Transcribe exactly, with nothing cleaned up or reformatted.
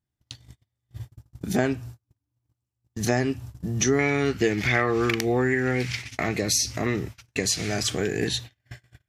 Vent, Vendra, the Empowered Warrior. I guess I'm guessing that's what it is.